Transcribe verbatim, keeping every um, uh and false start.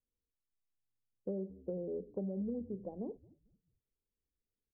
este, como música, ¿no?